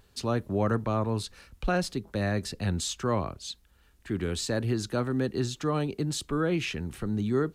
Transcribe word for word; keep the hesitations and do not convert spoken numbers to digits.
like water bottles, plastic bags, and straws. Trudeau said his government is drawing inspiration from the European